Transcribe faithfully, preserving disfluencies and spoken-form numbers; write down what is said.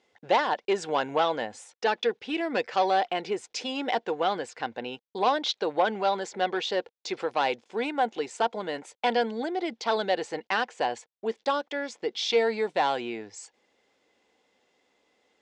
That is One Wellness. Doctor Peter McCullough and his team at The Wellness Company launched the One Wellness membership to provide free monthly supplements and unlimited telemedicine access with doctors that share your values.